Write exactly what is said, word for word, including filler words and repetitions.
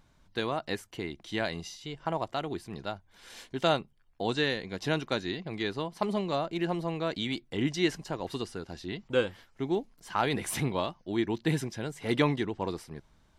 롯데와 에스케이, 기아, 엔씨, 한화가 따르고 있습니다. 일단 어제, 그러니까 지난주까지 경기에서 삼성과 일 위 삼성과 이 위 엘지의 승차가 없어졌어요, 다시. 네. 그리고 사 위 넥센과 오 위 롯데의 승차는 세 경기로 벌어졌습니다.